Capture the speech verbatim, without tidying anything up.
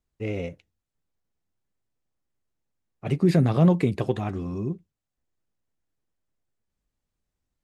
で、ありくりさん、長野県行ったことある？